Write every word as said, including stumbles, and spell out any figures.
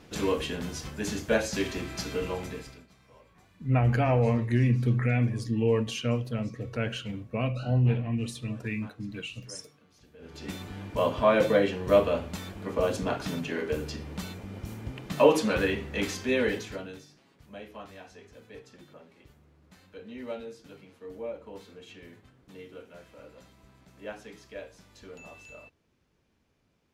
Two options. This is best suited to the long distance. Nagawa agreed to grant his lord shelter and protection, but only under certain conditions. While high abrasion rubber provides maximum durability. Ultimately, experienced runners may find the Asics a bit too clunky, but new runners looking for a workhorse of a shoe need look no further. The Asics gets two and a half stars.